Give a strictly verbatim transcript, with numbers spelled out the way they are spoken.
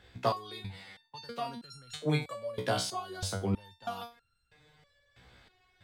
tallin. Otetaan nyt esimerkiksi kuinka moni tässä ajassa, kun löytää